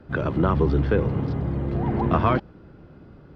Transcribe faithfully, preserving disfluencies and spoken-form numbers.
of novels and films. A harsh